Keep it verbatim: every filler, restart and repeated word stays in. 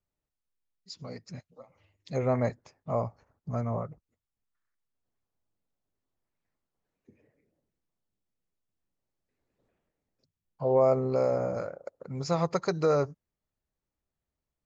اسمه ايه التاني بقى؟ الرماد. اه، الله ينور عليك. هو ال- المساحة أعتقد